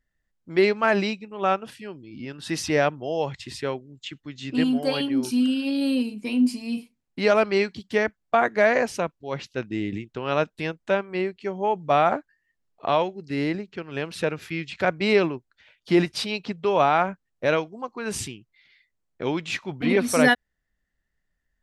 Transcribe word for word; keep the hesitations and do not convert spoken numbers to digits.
meio maligno lá no filme. E eu não sei se é a morte, se é algum tipo de demônio. Entendi, entendi. E ela meio que quer pagar essa aposta dele. Então ela tenta meio que roubar algo dele, que eu não lembro se era um fio de cabelo, que ele tinha que doar. Era alguma coisa assim. Eu descobri Ele a fra... precisava